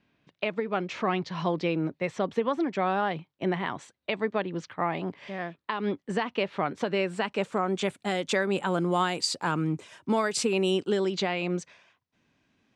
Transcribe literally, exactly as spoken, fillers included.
everyone trying to hold in their sobs. There wasn't a dry eye in the house. Everybody was crying. Yeah. Um, Zac Efron. So there's Zac Efron, Jeff, uh, Jeremy Allen White, um, Maura Tierney, Lily James.